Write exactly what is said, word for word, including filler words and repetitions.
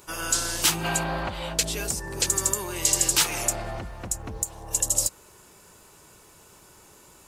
Just go